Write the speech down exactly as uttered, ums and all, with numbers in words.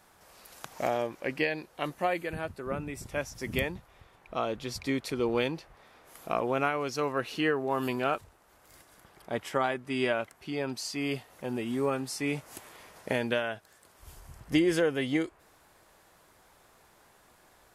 Um, again, I'm probably going to have to run these tests again, uh, just due to the wind. Uh, when I was over here warming up, I tried the uh, P M C and the U M C, and uh, these are the U